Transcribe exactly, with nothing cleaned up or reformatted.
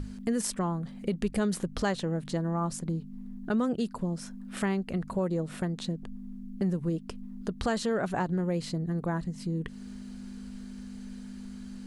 In the strong, it becomes the pleasure of generosity. Among equals, frank and cordial friendship. In the weak, the pleasure of admiration and gratitude.